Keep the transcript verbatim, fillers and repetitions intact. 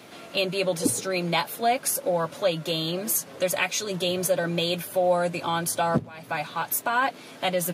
and be able to stream Netflix or play games. There's actually games that are made for the OnStar Wi-Fi hotspot that is